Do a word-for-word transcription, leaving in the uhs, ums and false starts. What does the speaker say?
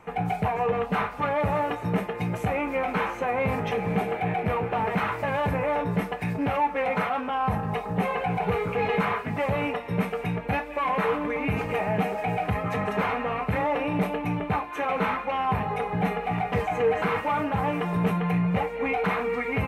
All of my friends singing the same tune. Nobody earning no big amount. Working every day before the weekend. To find our pay, I'll tell you why. This is the one night that we can breathe.